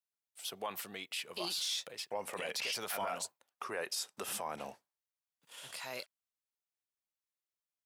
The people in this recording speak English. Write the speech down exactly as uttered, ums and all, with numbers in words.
So one from each of each. us, basically. One from yeah, each. To get to the final. Creates the final. Okay.